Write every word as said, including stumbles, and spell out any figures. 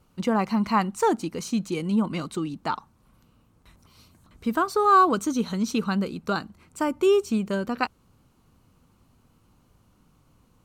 我就来看看这几个细节你有没有注意到。比方说啊，我自己很喜欢的一段，在第一集的大概